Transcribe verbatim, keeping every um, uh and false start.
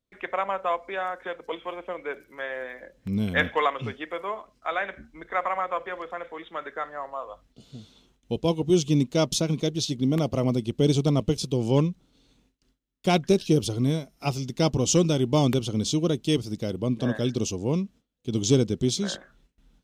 και πράγματα τα οποία, ξέρετε, πολλές φορές δεν φαίνονται με... ναι, εύκολα μες στο γήπεδο, αλλά είναι μικρά πράγματα τα οποία βοηθάνε πολύ σημαντικά μια ομάδα. Ο ΠΑΟΚ, ο οποίος γενικά ψάχνει κάποια συγκεκριμένα πράγματα και πέρυσι όταν απέκτησε το Βον, κάτι τέτοιο έψαχνε. Αθλητικά προσόντα, rebound έψαχνε σίγουρα και επιθετικά rebound. Ναι. Ήταν ο καλύτερος ο Βον και το ξέρετε επίσης. Ναι.